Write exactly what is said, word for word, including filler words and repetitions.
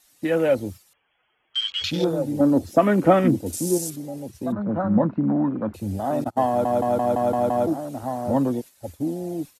Sehr, sehr gut. Tiere, die man noch sammeln kann. Tiere, die man noch sehen kann. Monty Moose oder Kleinhard, Mondo Tattoo.